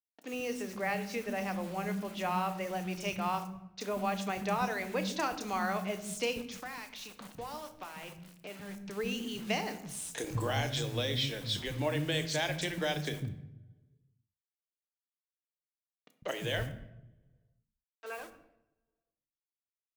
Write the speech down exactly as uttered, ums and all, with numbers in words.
Stephanie is his gratitude that I have a wonderful job. They let me take off to go watch my daughter in Wichita tomorrow at state track. She qualified in her three events. Congratulations. Good morning, Mix. Attitude of gratitude. Are you there?